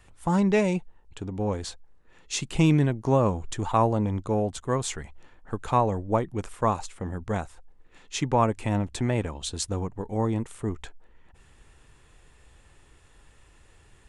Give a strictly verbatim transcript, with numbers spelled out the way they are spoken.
"Fine day," to the boys. She came in a glow to Howland and Gold's grocery, her collar white with frost from her breath. She bought a can of tomatoes as though it were Orient fruit.